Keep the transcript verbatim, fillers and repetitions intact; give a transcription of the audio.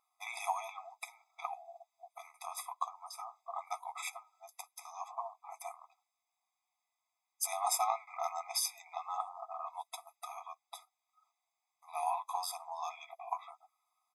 الهواية اللي ممكن لو انت تفكر مثلا عندك اوبشن ان انت تضيفها هتعمل، زي مثلا انا نفسي ان انا انط من الطيارات اللي هو القفز المظلي الحر.